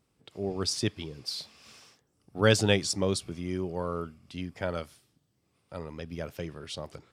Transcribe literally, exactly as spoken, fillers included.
or recipients resonates most with you, or do you kind of, I don't know, maybe you got a favorite or something?